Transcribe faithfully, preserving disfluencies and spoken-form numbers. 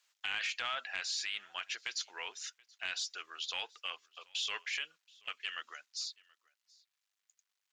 Ashdod has seen much of its growth as the result of absorption of immigrants.